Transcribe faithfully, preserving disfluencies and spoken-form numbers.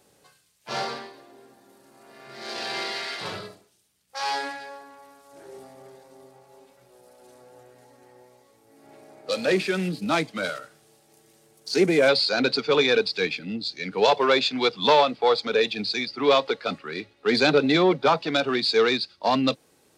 The Nation's Nightmare. C B S and its affiliated stations, in cooperation with law enforcement agencies throughout the country, present a new documentary series on the